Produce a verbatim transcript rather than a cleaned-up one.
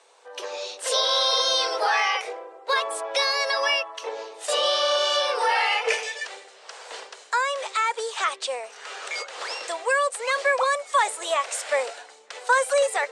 Teamwork, what's gonna work? Teamwork. I'm Abby Hatcher, the world's number one Fuzzly expert. Fuzzlies are